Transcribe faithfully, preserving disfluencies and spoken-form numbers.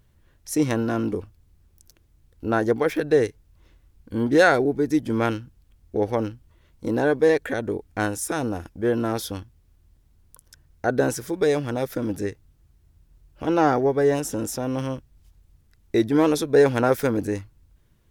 si hɛn nan do. Na yɛbɔhwɛ dɛ mbea a wobedzi dwuma no wɔ hɔ no nyinara bɛyɛ krado ansa na ber no aso. Adansifo bɛyɛ hɔn afam dze. Hɔn a wɔbɛyɛ nsensan no ho edwuma no so bɛyɛ hɔn afam dze.